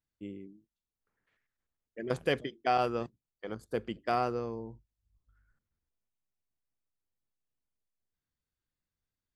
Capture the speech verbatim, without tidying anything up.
Y que no esté picado, que no esté picado.